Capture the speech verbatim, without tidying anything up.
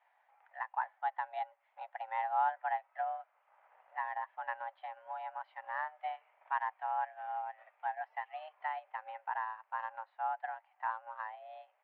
la cual fue también mi primer gol por el club. La verdad fue una noche muy emocionante para todo el pueblo cerrista y también para, para nosotros que estábamos ahí